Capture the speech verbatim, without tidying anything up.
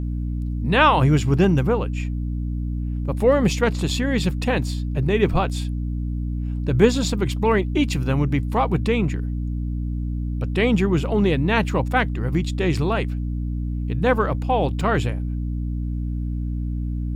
Now he was within the village. Before him stretched a series of tents and native huts. The business of exploring each of them would be fraught with danger. But danger was only a natural factor of each day's life. It never appalled Tarzan.